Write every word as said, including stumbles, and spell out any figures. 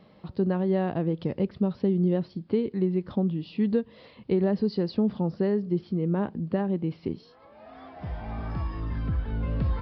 Partenariat avec Aix-Marseille Université, les Écrans du Sud et l'Association française des cinémas d'art et d'essai.